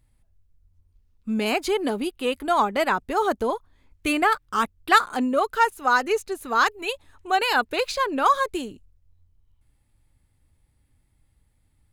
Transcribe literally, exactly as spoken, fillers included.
મેં જે નવી કેકનો ઓર્ડર આપ્યો હતો તેના આટલા અનોખા સ્વાદિષ્ટ સ્વાદની મને અપેક્ષા નહોતી!